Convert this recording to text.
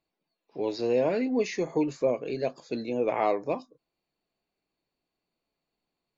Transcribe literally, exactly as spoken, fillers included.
Ur ẓriɣ ara iwacu ḥulfaɣ ilaq fell-i ad ɛerḍeɣ.